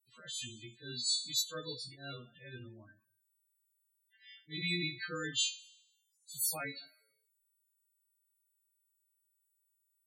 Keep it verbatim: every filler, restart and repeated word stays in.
depression because you struggle to get out of bed in the morning. Maybe you need courage to fight